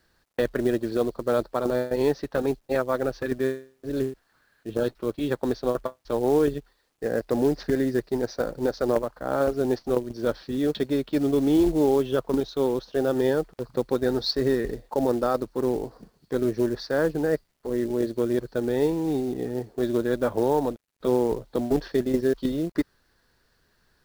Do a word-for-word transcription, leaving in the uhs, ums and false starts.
é, primeira divisão do Campeonato Paranaense e também tem a vaga na Série B brasileira. Já estou aqui, já comecei a participação hoje. Estou é, muito feliz aqui nessa, nessa nova casa, nesse novo desafio. Cheguei aqui no domingo, hoje já começou os treinamentos. Estou podendo ser comandado por o, pelo Júlio Sérgio, né? Que foi o ex-goleiro também, e, o ex-goleiro da Roma. Estou muito feliz aqui.